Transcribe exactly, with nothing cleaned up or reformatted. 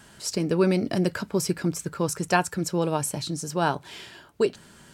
Interesting, the women and the couples who come to the course, because dads come to all of our sessions as well, which